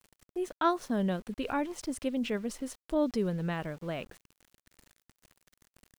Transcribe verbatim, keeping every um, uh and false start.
Please also note that the artist has given Jervis his full due in the matter of legs.